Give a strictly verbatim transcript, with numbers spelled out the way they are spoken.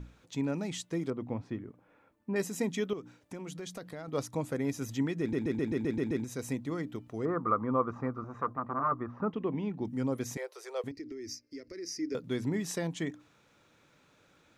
na esteira do Concílio. Nesse sentido, temos destacado as conferências de Medellín, sessenta e oito, Puebla, mil novecentos e setenta e nove, Santo Domingo, mil novecentos e noventa e dois e Aparecida, dois mil e sete,